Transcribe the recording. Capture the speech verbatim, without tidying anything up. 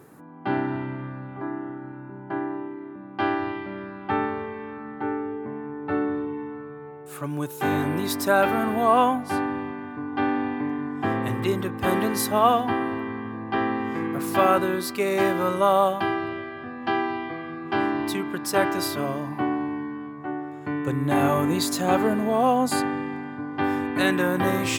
From within these tavern walls and Independence Hall, our fathers gave a law to protect us all. But now these tavern walls and a nation